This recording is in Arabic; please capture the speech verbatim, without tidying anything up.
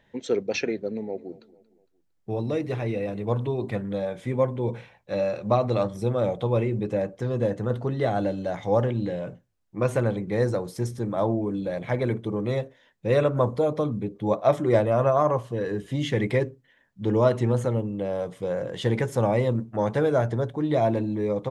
العنصر البشري ده انه موجود. والله دي حقيقة، يعني برضو كان في برضو آه، بعض الأنظمة يعتبر إيه بتعتمد اعتماد كلي على الحوار ال- مثلا الجهاز أو السيستم أو ال- الحاجة الإلكترونية. فهي لما بتعطل بتوقف له. يعني أنا أعرف في شركات دلوقتي مثلا، آه، في شركات صناعية معتمدة اعتماد كلي على اللي يعتبر